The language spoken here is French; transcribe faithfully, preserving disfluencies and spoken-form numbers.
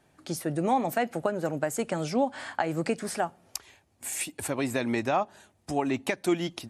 qui se demandent en fait pourquoi nous allons passer quinze jours à évoquer tout cela. Fabrice d'Almeida, pour les catholiques